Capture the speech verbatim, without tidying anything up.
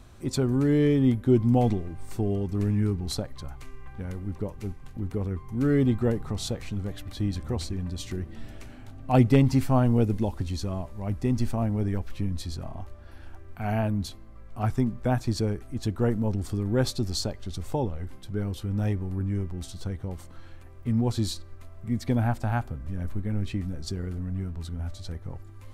It's a really good model for the renewable sector. You know, we've got the, we've got a really great cross-section of expertise across the industry, identifying where the blockages are, or identifying where the opportunities are, and I think that is a it's a great model for the rest of the sector to follow, to be able to enable renewables to take off in what is it's going to have to happen. You know, if we're going to achieve net zero, then renewables are going to have to take off.